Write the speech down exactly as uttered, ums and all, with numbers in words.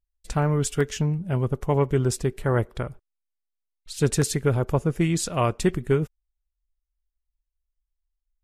time restriction, and with a probabilistic character. Statistical hypotheses are typical